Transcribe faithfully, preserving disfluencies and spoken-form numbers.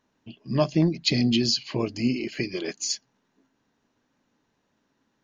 Nothing changes for the Federates.